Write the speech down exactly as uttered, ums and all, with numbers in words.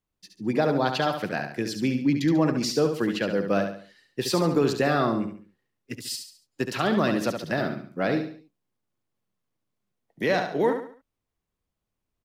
we got to watch out for that, because we, we do want to be stoked for each other. But if someone goes down, it's the timeline is up to them, right? Yeah. Or